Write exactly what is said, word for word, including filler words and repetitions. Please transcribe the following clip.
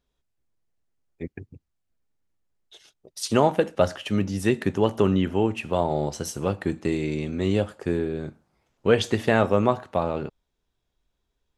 Sinon, en fait, parce que tu me disais que toi, ton niveau, tu vois, en- ça se voit que t'es meilleur que... Ouais, je t'ai fait un remarque par